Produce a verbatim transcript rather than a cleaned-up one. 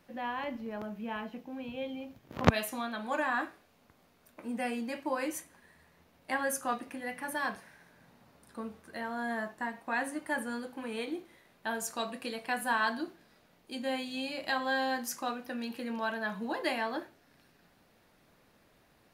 verdade, ela viaja com ele, começam a namorar, e daí depois ela descobre que ele é casado. Quando ela tá quase casando com ele, ela descobre que ele é casado, e daí ela descobre também que ele mora na rua dela.